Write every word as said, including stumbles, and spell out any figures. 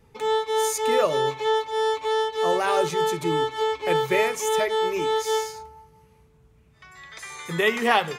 skill allows you to do advanced techniques. And there you have it.